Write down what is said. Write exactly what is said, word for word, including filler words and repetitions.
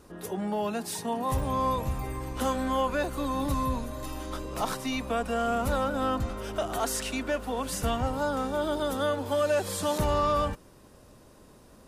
دنبال تو اما بگو وقتی بدم از کی بپرسم حال تو